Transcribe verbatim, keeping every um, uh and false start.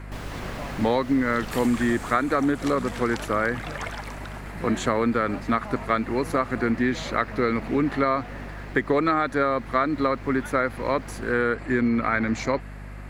Morgen äh, kommen die Brandermittler der Polizei und schauen dann nach der Brandursache, denn die ist aktuell noch unklar. Begonnen hat der Brand laut Polizei vor Ort äh, in einem Shop